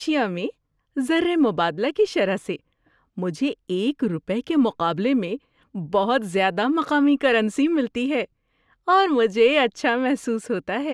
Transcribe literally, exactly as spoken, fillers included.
Asia میں زر مبادلہ کی شرح سے مجھے ایک روپے کے مقابلے میں بہت زیادہ مقامی کرنسی ملتی ہے اور مجھے اچھا محسوس ہوتا ہے۔